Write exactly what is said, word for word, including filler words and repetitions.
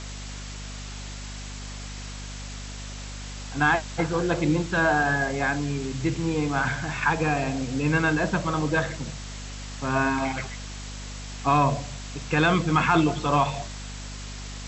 انا عايز اقول لك ان انت يعني اديتني مع حاجه، يعني لان انا للاسف انا مدخن. ف اه الكلام في محله بصراحه.